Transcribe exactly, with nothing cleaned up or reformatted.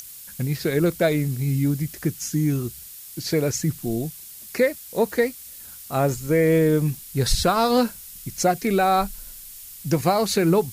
אני שואל אותה אם היא יהודית קציר של הסיפור. כן, אוקיי. אז uh, ישר הצעתי לה דבר שלא